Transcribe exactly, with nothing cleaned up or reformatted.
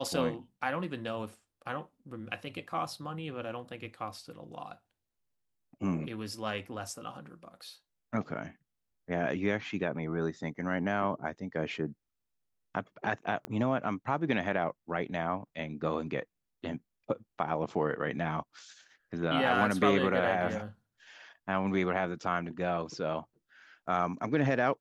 point. Also, I don't even know if I don't. rem- I think it costs money, but I don't think it costed a lot. Hmm. It was like less than a hundred bucks. Okay. Yeah, you actually got me really thinking right now. I think I should. I, I, I you know what? I'm probably gonna head out right now and go and get and put, file for it right now because uh, I Yeah, want to it's be probably a able to good have. idea. I want to be able to have the time to go. So um, I'm gonna head out.